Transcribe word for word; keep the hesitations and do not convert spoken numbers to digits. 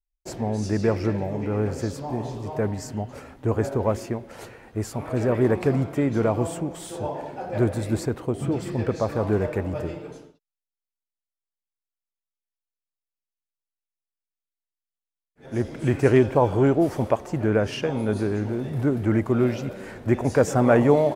d'hébergement, d'établissements, de restauration. Et sans préserver la qualité de la ressource, de, de, de cette ressource, on ne peut pas faire de la qualité. Les, les territoires ruraux font partie de la chaîne de, de, de, de l'écologie. Dès qu'on casse un maillon,